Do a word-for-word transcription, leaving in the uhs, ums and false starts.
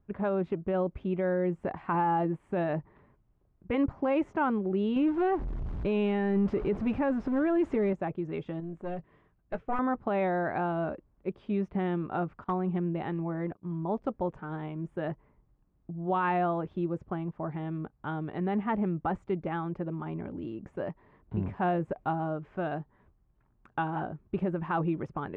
coach Bill Peters has uh, been placed on leave, and it's because of some really serious accusations. Uh, a former player uh, accused him of calling him the N-word multiple times uh, while he was playing for him, um, and then had him busted down to the minor leagues uh, because mm. of uh, uh, because of how he responded.